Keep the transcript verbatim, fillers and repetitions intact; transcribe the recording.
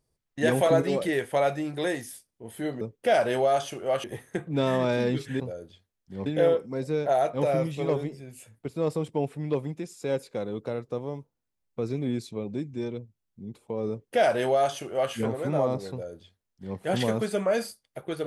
E E é é um filme. falado em quê? Falado em inglês? O filme? Cara, eu acho, eu acho. Não, é, a gente nem. Verdade. Não, É- mas é, Ah, é um tá, filme de pelo menos noventa. isso. Pra você ter noção, tipo, é um filme de noventa e sete, cara. E o cara tava fazendo isso, velho. Doideira. Muito foda. Cara, eu acho, eu acho E é um fenomenal, na filmaço. verdade. E é um Eu acho que a filmaço. coisa mais, a coisa